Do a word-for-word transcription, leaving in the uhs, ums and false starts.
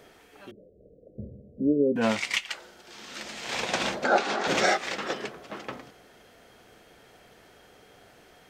You would, uh...